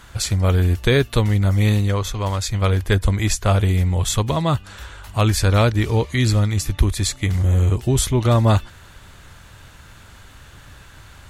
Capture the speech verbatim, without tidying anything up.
s invaliditetom i namijenjen je osobama s invaliditetom i starijim osobama, ali se radi o izvan institucijskim uslugama.